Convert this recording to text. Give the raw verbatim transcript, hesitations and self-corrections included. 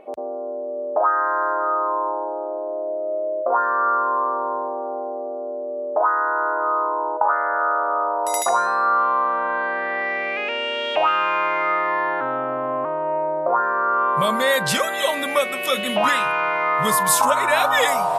My man Junior on the motherfucking beat with some straight up heat.